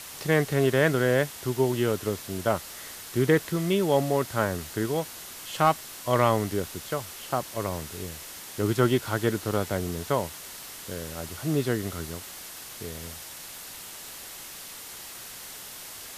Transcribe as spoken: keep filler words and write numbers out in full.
텐텐일의 노래 두 곡 이어 들었습니다. Do That To Me One More Time 그리고 Shop Around 였었죠. Shop Around. 예. 여기저기 가게를 돌아다니면서 예, 아주 합리적인 가격. 예.